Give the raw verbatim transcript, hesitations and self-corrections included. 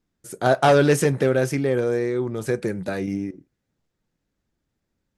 A- adolescente brasilero de uno setenta y